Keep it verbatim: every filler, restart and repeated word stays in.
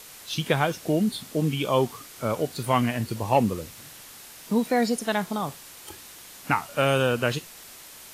ziekenhuis komt om die ook uh, op te vangen en te behandelen. Hoe ver zitten we daarvan af? Nou, uh, daar zit